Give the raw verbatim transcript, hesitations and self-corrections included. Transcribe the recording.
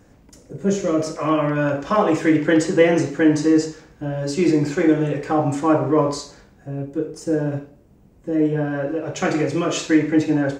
The push rods are uh, partly three D printed, the ends are printed. Uh, it's using three millimeter carbon fibre rods, uh, but uh, they uh, are trying to get as much three D printing in there as